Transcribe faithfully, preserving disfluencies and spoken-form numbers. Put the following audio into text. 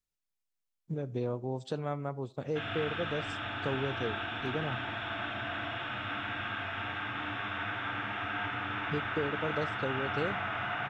मैं बेवकूफ, चल मैं मैं पूछता हूँ, एक पेड़ पे दस कौवे थे, ठीक है ना। एक पेड़ पर दस कौवे थे,